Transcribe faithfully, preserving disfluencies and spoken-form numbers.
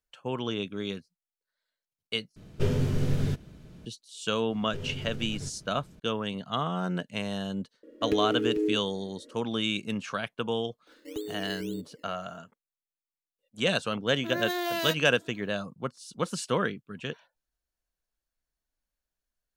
totally agree. It's, it's just so much heavy stuff going on, and a lot of it feels totally intractable. And uh, yeah, so I'm glad you got it. I'm glad you got it figured out. What's what's the story, Bridget?